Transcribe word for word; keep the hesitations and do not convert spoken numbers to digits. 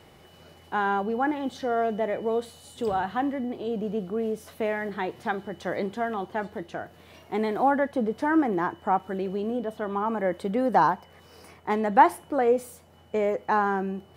Uh, we want to ensure that it roasts to one hundred eighty degrees Fahrenheit temperature, internal temperature. And in order to determine that properly, we need a thermometer to do that. And the best place is, um,